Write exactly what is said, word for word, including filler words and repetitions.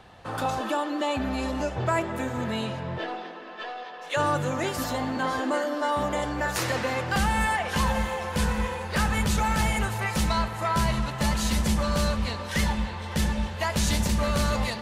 Call your name, you look right through me. You're the reason I'm alone and masturbate. Hey, I've been trying to fix my pride, but that shit's broken. That shit's broken.